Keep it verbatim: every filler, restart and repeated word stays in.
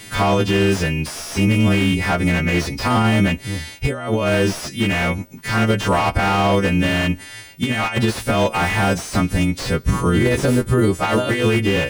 colleges and seemingly having an amazing time. And here I was, you know, kind of a dropout. And then, you know, I just felt I had something to prove. You had something to prove. I really did.